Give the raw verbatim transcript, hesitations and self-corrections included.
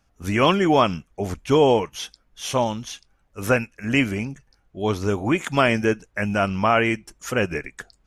The only one of George's sons then living was the weak-minded and unmarried Frederick.